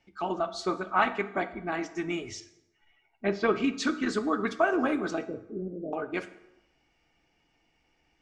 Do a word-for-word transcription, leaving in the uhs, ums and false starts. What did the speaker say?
he called up so that I could recognize Denise. And so he took his award, which by the way was like a three hundred dollar gift.